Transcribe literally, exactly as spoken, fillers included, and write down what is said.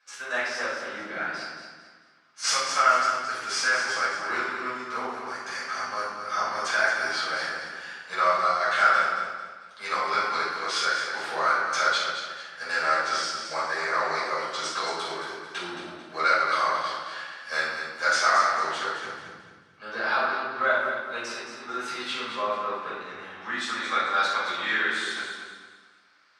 What's the next step for you guys? Sometimes if the sample's like really, really dope, I'm like, damn, how am I, how am I tackling this right here? You know, I, I kind of, you know, live with it for a second before I touch it. And then I just, one day I'll wake up and just go to it, do whatever comes. And that's how I approach it. No doubt. How did Brett, let's, let's get you involved a little bit. Recently, like the last couple of years,